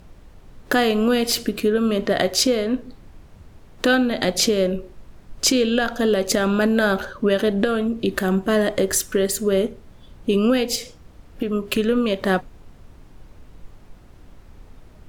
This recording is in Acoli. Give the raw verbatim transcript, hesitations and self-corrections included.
ka ingwec pi kilomita acel tone acel ci ilokke lacam manok wek idony i Kampala expressway ingwec pi kilomita